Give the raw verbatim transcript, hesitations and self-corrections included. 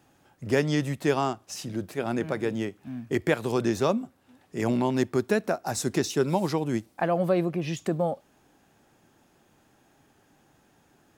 gagner du terrain si le terrain n'est mmh. pas gagné mmh. et perdre des hommes. Et on en est peut-être à, à ce questionnement aujourd'hui. Alors on va évoquer justement